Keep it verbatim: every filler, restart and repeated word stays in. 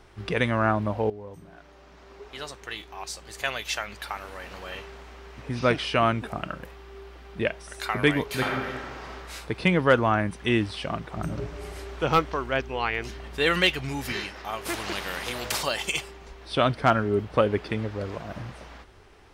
getting around the whole world map. He's also pretty awesome. He's kind of like Sean Connery in a way. He's like Sean Connery. Yes. Connery, the, big, Connery. The, the king of red lions is Sean Connery. The hunt for Red Lion. If they ever make a movie of Wind Waker, he will play. Sean Connery would play the king of red lions.